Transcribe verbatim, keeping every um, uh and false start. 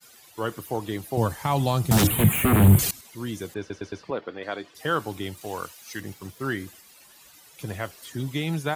right before game four, how long can they keep shooting threes at this, this, this clip? And they had a terrible game four shooting from three. Can they have two games that